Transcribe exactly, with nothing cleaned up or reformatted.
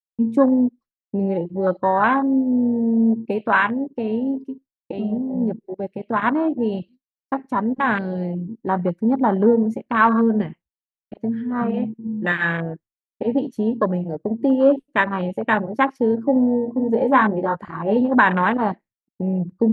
Tiếng Trung mình lại vừa có, ưm, kế toán, cái cái cái Ừm, ừm. nghiệp vụ về kế toán ấy, thì chắc chắn nà làm việc thứ nhất là lương sẽ cao hơn này. Cái thứ hai ấy, Ừm. là cái vị trí của mình ở công ty ấy, càng ngày sẽ càng vững chắc chứ không không dễ dàng bị đào thải ấy. Như các bạn nói là, ừm, công